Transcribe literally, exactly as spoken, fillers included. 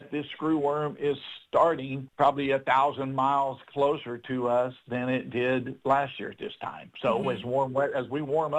this screw worm is starting probably a thousand miles closer to us than it did last year at this time. So mm-hmm. as warm, as we warm up,